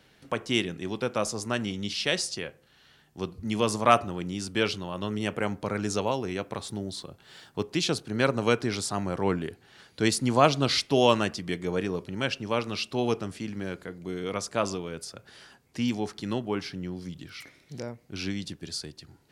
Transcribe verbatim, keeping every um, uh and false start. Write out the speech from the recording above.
потерян. И вот это осознание несчастья, вот невозвратного, неизбежного, оно меня прям парализовало, и я проснулся. Вот ты сейчас примерно в этой же самой роли. То есть неважно, что она тебе говорила, понимаешь, неважно, что в этом фильме как бы рассказывается, ты его в кино больше не увидишь. Да. Живи теперь с этим.